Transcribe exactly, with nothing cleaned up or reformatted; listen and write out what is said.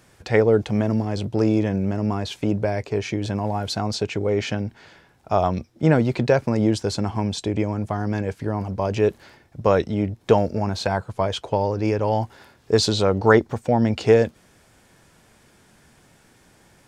Tailored to minimize bleed and minimize feedback issues in a live sound situation. Um, you know, you could definitely use this in a home studio environment if you're on a budget, but you don't want to sacrifice quality at all. This is a great performing kit.